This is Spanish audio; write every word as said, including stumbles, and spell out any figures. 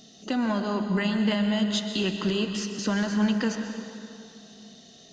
De este modo, Brain Damage y Eclipse son las únicas